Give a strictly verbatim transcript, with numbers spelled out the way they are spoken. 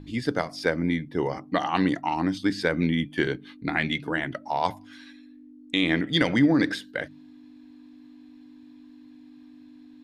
he's about seventy to, uh, I mean, honestly, seventy to ninety grand off. And, you know, we weren't expecting